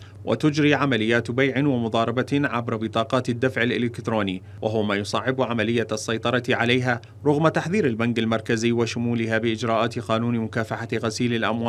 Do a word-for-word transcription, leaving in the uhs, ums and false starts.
وتجري عمليات بيع ومضاربة عبر بطاقات الدفع الإلكتروني، وهو ما يصعب عملية السيطرة عليها رغم تحذير البنك المركزي وشمولها بإجراءات قانون مكافحة غسيل الأموال